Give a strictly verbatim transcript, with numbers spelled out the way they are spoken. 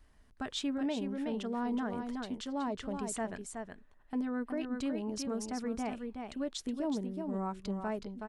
But she remained, but she remained from July ninth to July twenty-seventh, and there were great doings most every day, to which the yeomanry were oft invited.